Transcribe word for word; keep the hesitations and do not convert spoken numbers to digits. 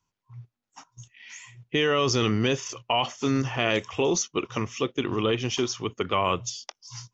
Heroes in myth often had close but conflicted relationships with the gods.